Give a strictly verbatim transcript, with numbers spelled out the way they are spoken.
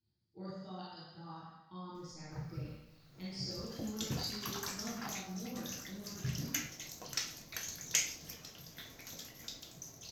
or thought of God on the Sabbath day. And so, in order to love God more, in order to